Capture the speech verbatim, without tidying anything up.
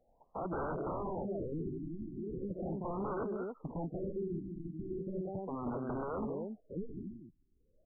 Abi